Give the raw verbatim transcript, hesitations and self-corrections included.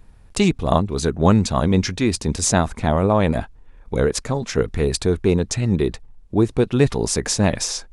Tea plant was at one time introduced into South Carolina, where its culture appears to have been attended with but little success.